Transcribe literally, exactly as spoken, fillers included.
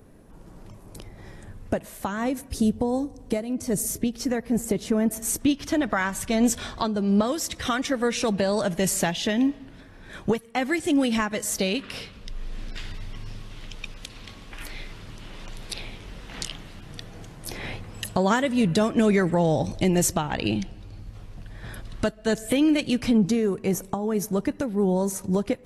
But five people getting to speak to their constituents, speak to Nebraskans on the most controversial bill of this session, with everything we have at stake, a lot of you don't know your role in this body. But the thing that you can do is always look at the rules, look at